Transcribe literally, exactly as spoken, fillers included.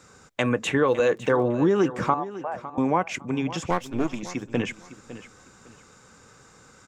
and material that they're really complex. When we watch, when you just watch the movie, you see the finish.